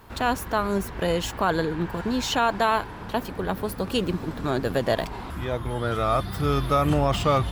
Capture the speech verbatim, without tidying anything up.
Aceasta înspre școală în Cornișa, dar traficul a fost ok din punctul meu de vedere. E aglomerat, dar nu așa